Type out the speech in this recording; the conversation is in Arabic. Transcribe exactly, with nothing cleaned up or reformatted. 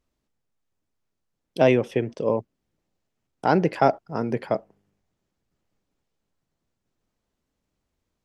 ايوه فهمت اه. عندك حق عندك حق.